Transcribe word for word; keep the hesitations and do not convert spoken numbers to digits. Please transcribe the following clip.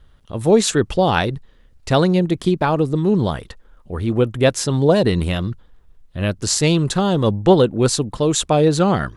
A voice replied, telling him to keep out of the moonlight, or he would get some lead in him, and at the same time a bullet whistled close by his arm.